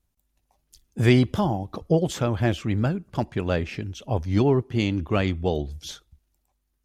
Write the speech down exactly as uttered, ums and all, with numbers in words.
The park also has remote populations of European grey wolves.